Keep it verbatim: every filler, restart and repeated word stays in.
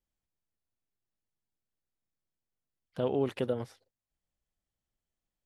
طب قول كده مثلا.